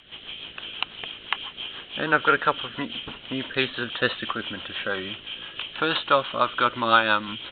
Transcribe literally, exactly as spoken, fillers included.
And I've got a couple of new, new pieces of test equipment to show you. First off, I've got my um,